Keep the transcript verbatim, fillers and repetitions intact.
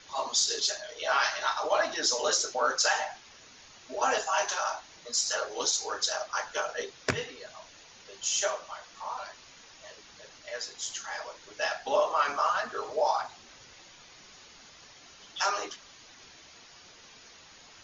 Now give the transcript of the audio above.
postage. You know, and I, what I get is a list of where it's at. What if I got, instead of a list of where it's at, I got a video that showed my product and, and as it's traveling? Would that blow my mind or what? How many